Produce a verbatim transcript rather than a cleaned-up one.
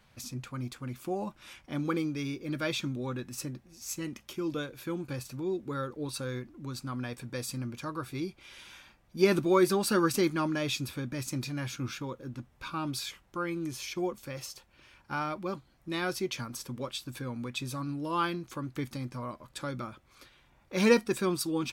in twenty twenty-four and winning the Innovation Award at the Saint Kilda Film Festival, where it also was nominated for Best Cinematography. Yeah, The Boys also received nominations for Best International Short at the Palm Springs Short Fest. Uh, well, now's your chance to watch the film, which is online from fifteenth of October. Ahead of the film's launch